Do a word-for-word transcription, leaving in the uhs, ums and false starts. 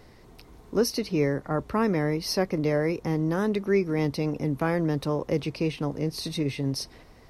Listed here are primary, secondary, and non-degree granting environmental educational institutions